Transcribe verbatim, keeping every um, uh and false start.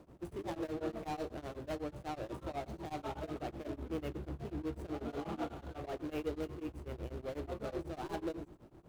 to see how that works out. Um, that works out as far as traveling, like them being able to compete with some of the like made Olympics and, and where it goes. So I'd love to